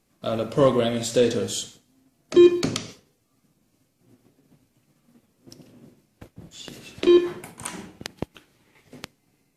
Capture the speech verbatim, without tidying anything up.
uh, the programming status.